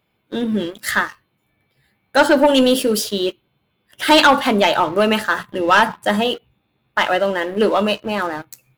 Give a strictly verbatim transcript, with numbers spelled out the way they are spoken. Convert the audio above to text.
อือฮึ ค่ะ ก็คือพรุ่งนี้มีคิวชีต ให้เอาแผ่นใหญ่ออกด้วยไหมคะ? หรือว่าจะให้แปะไว้ตรงนั้น หรือว่าไม่ ไม่เอาแล้ว?